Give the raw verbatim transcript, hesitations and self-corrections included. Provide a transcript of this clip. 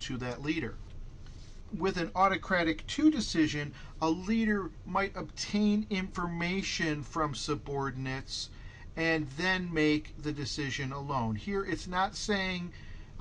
to that leader. With an autocratic two decision, a leader might obtain information from subordinates and then make the decision alone. Here it's not saying